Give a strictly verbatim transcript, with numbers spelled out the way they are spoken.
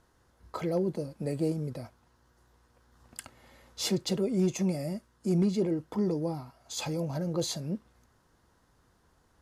클라우드 네 개입니다. 실제로 이 중에 이미지를 불러와 사용하는 것은